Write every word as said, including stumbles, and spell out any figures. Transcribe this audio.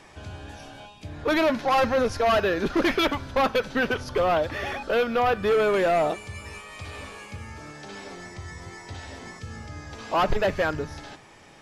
Look at him flying through the sky, dude. Look at him flying through the sky. They have no idea where we are. Oh, I think they found us.